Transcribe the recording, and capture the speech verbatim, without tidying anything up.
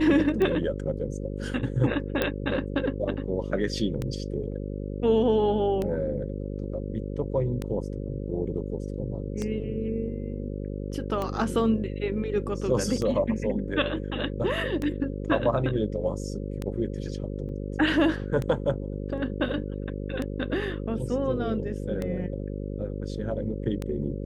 いいやって感じなんですか。こう激しいのにして、おー、えー、とかビットコインコースとかゴールドコースとかもあるんですけど、えー、ちょっと遊んでみることができる。そうそうそう、遊んでたまに見ると、まあ、結構増えてるじゃんと思ってあ、そうなんですね。えー、支払いもペイペイに